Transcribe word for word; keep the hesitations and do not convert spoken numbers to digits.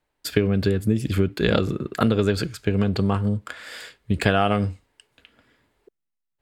Experimente jetzt nicht. Ich würde eher andere Selbstexperimente machen, wie, keine Ahnung,